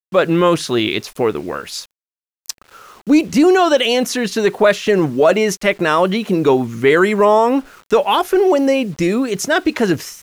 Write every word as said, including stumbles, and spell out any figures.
but mostly it's for the worse. We do know that answers to the question, what is technology, can go very wrong, though often when they do, it's not because of